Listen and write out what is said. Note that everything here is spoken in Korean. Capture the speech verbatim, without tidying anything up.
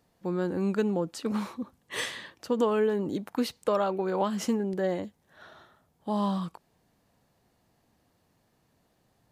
보면 은근 멋지고 저도 얼른 입고 싶더라고요 하시는데 와